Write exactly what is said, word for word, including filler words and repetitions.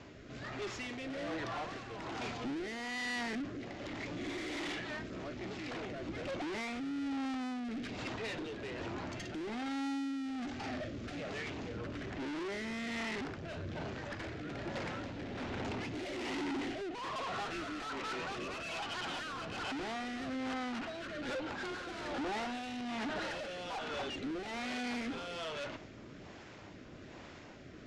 You see me, man? Yeah. Yeah. Head a little bit. Yeah, there you go. Yeah. Yeah. Yeah.